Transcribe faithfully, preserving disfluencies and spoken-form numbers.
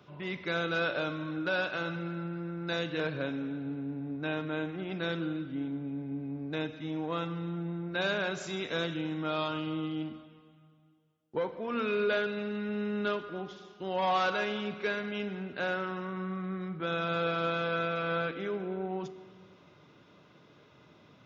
ربك لأملأن جهنم من الجنة والناس أجمعين وكلا نقص عليك من أنباء الرسل